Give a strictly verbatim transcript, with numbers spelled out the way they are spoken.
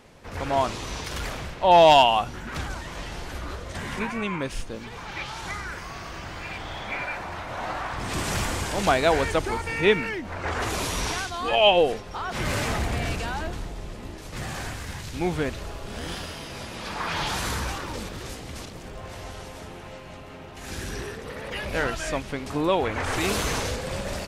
Come on. Oh. Completely missed him. Oh my god, what's up with him? Whoa. Move it. There is something glowing, see?